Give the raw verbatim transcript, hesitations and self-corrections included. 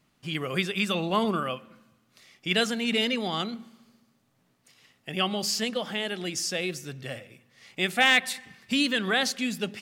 hero. He's, he's a loner. Of, he doesn't need anyone, and he almost single-handedly saves the day. In fact, he even rescues the